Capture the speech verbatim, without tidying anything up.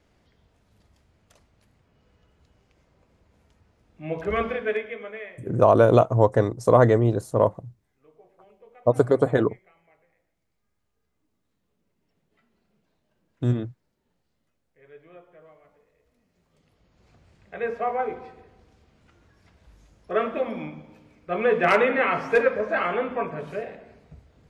मुख्यमंत्री तरीके मने على لا هو كان صراحة جميل الصراحة. लोगों फोन तो हाँ करता فكرته सरकार के حلوة. काम માટે امم એ રજૂઆત કરવા માટે અને સ્વાભાવિક છે. પરંતુ તમને જાણીને આશ્ચર્ય થશે, આનંદ પણ થશે